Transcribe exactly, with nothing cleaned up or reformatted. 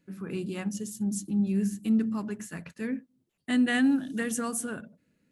for A D M systems in youth in the public sector. And then there's also